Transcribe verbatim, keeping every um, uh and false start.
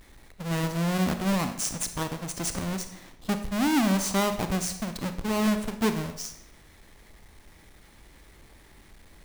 rising at once in spite of his disguise, he threw himself at his feet, imploring forgiveness.